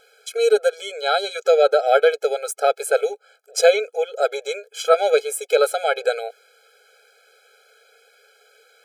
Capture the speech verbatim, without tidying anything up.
ಕಾಶ್ಮೀರದಲ್ಲಿ ನ್ಯಾಯಯುತವಾದ ಆಡಳಿತವನ್ನು ಸ್ಥಾಪಿಸಲು ಝೈನ್ ಉಲ್ ಅಬಿದಿನ್ ಶ್ರಮವಹಿಸಿ ಕೆಲಸ ಮಾಡಿದನು.